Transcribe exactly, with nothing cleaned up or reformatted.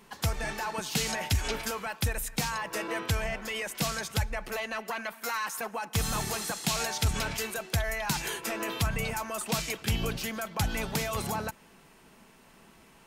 I thought that I was dreaming. We flew right to the sky. The devil had me astonished like that plane I wanna fly. So I give my wings a polish cause my dreams are very high. And it's funny how most wealthy people dream about their wheels while I